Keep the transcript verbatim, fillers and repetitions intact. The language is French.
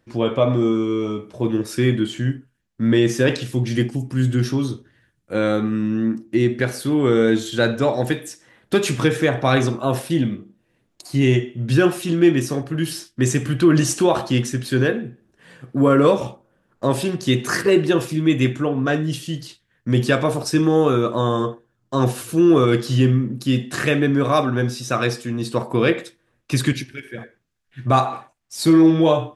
Je pourrais pas me prononcer dessus, mais c'est vrai qu'il faut que je découvre plus de choses. Euh, et perso, euh, j'adore. En fait, toi, tu préfères par exemple un film qui est bien filmé mais sans plus, mais c'est plutôt l'histoire qui est exceptionnelle, ou alors un film qui est très bien filmé, des plans magnifiques, mais qui a pas forcément euh, un, un fond euh, qui est, qui est très mémorable, même si ça reste une histoire correcte. Qu'est-ce que tu préfères? Bah, selon moi.